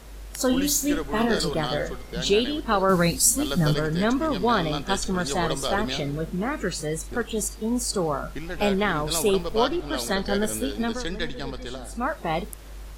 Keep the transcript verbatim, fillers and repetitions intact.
So you sleep better together. J D Power ranked Sleep Number number one in customer satisfaction with mattresses purchased in-store. And now save forty percent on the Sleep Number smart bed